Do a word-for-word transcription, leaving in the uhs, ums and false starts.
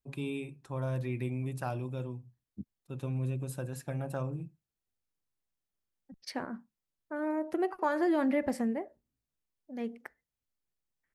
कि थोड़ा रीडिंग भी चालू करूँ, तो तुम मुझे कुछ सजेस्ट करना चाहोगी? अच्छा। अ, तुम्हें कौन सा जॉनर पसंद है? लाइक